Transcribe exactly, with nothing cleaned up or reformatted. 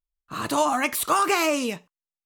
Ador excogay!